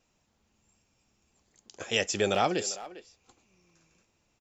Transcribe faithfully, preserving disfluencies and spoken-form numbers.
а я тебе нравлюсь